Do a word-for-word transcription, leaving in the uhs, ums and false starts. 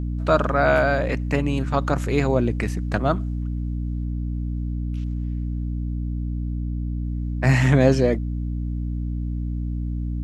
اكتر آه، التاني يفكر في ايه هو اللي كسب. تمام. ماشي يا